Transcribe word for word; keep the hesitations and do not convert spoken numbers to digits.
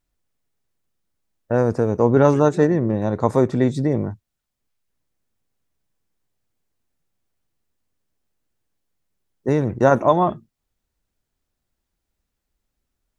Evet, evet. O biraz daha şey değil mi? Yani kafa ütüleyici değil mi? Değil mi? Ya ama